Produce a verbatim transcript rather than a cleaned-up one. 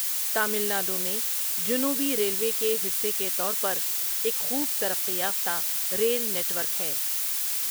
تامل ناڈو میں جنوبی ریلوے کے حصے کے طور پر ایک خوب ترقی یافتہ ریل نیٹ ورک ہے۔